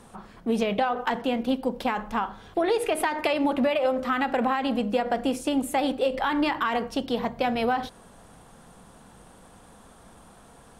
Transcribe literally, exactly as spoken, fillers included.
विजय dog अत्यंत ही कुख्यात था। पुलिस के साथ कई मुठभेड़ एवं थाना प्रभारी विद्यापति सिंह सहित एक अन्य आरक्षी की हत्या में वह